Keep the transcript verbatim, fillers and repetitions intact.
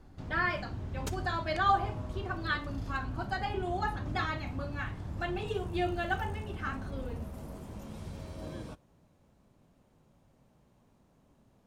ได้แต่เดี๋ยวกูจะเอาไปเล่าให้ที่ทำงานมึงฟังเขาจะได้รู้ว่าสันดานอย่างมึงอ่ะมันไม่ยืมยืมเงินแล้วมันไม่มีทางคืน